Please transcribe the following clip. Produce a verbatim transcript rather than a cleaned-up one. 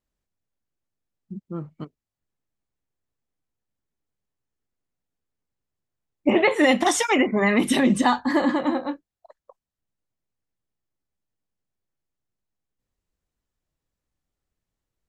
うんうん。ですね。多趣味ですね。めちゃめちゃ。